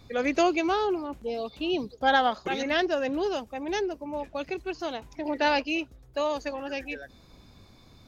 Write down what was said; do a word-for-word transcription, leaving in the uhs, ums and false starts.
Lo vi todo quemado nomás, de O'Higgins para abajo, caminando, desnudo, caminando como cualquier persona. Se juntaba aquí, todo se conoce aquí.